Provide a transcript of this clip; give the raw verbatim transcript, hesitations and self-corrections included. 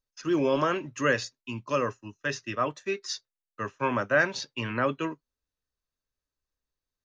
Three women dressed in colorful festive outfits perform a dance in an outdoor